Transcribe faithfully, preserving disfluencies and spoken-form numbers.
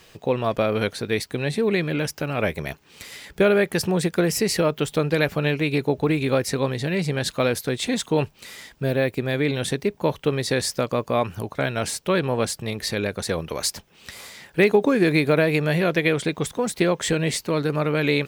kolmapäev, üheksateistkümnes juuli, millest täna räägime. Peale väikest muusikalist sissejuhatust on telefonil Riigikogu riigikaitsekomisjoni esimees Kalev Stoicescu. Me räägime Vilniuse tippkohtumisest, aga ka Ukrainas toimuvast ning sellega seonduvast. Reigo Kuivikiga räägime heategevuslikust kunstioksjonist Valdemar Väli